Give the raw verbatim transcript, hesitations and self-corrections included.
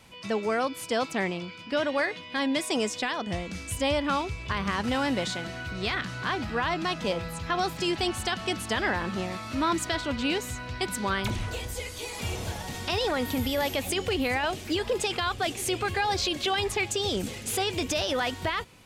The world's still turning. Go to work? I'm missing his childhood. Stay at home? I have no ambition. Yeah, I bribe my kids. How else do you think stuff gets done around here? Mom's special juice? It's wine. Anyone can be like a superhero. You can take off like Supergirl as she joins her team. Save the day like Bat.